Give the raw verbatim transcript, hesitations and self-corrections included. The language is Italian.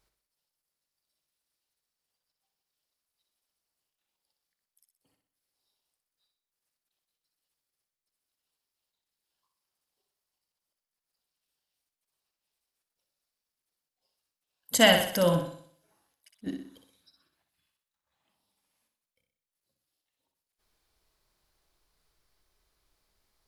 Certo.